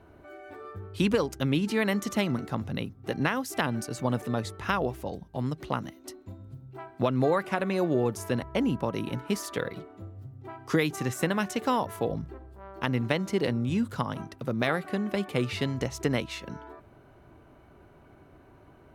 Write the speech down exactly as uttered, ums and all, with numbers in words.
He built a media and entertainment company that now stands as one of the most powerful on the planet. Won more Academy Awards than anybody in history. Created a cinematic art form and invented a new kind of American vacation destination.